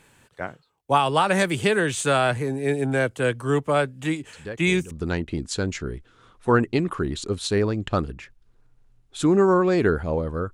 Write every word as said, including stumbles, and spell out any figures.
guys. Wow, a lot of heavy hitters uh, in, in in that uh, group. Uh, do, do you th- of the nineteenth century for an increase of sailing tonnage. Sooner or later, however,